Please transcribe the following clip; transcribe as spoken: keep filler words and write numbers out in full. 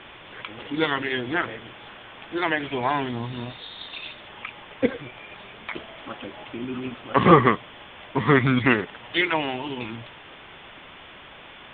You look at me in now. You're gonna make it so long, you know. You know.